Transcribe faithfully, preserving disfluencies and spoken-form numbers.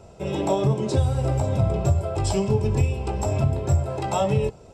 গরম চাই চুমুক দিই আমি